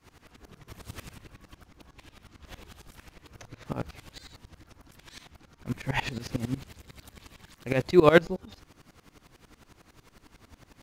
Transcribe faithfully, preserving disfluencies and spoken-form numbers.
Fuck. I'm trash at this game. I got two arts left.